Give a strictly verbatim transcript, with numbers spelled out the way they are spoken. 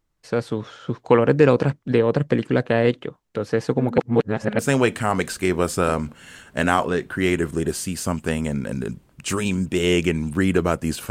O sea, sus, sus colores de la otras, de otras películas que ha hecho. Entonces eso como que puede hacer. The same way comics gave us um, an outlet creatively to see something and, and dream big and read about these